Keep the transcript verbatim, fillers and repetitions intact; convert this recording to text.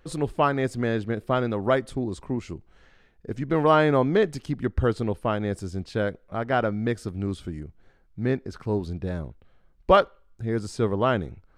Personal finance management, finding the right tool is crucial. If you've been relying on Mint to keep your personal finances in check, I got a mix of news for you. Mint is closing down. But here's a silver lining.